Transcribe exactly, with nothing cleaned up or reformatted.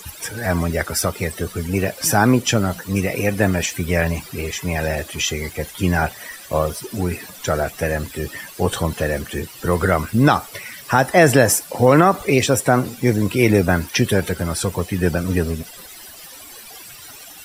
elmondják a szakértők, hogy mire számítsanak, mire érdemes figyelni, és milyen lehetőségeket kínál az új családteremtő, otthonteremtő program. Na, hát ez lesz holnap, és aztán jövünk élőben, csütörtökön a szokott időben, ugyanúgy